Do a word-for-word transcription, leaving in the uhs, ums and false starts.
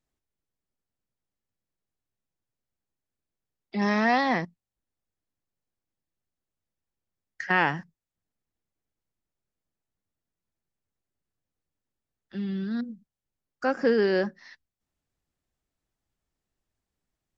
อ่าค่ะอืมก็คือ